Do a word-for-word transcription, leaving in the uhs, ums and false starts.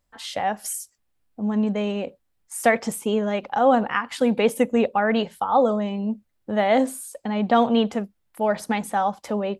shifts. And when they start to see like, oh, I'm actually basically already following this and I don't need to force myself to wake